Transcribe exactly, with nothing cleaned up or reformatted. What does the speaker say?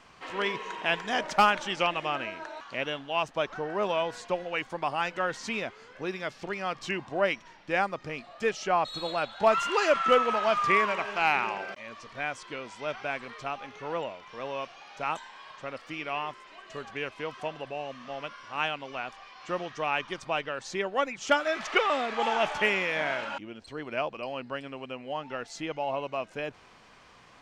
Three, and that time she's on the money. And then lost by Carrillo, stolen away from behind Garcia, leading a three on two break. Down the paint, dish off to the left, Butts layup good with the left hand and a foul. And the pass goes left back up top, and Carrillo. Carrillo up top, trying to feed off towards Beerfield, fumble the ball moment, high on the left. Dribble drive, gets by Garcia, running shot, and it's good with the left hand. Even a three would help, but only bringing it within one. Garcia ball held about fed.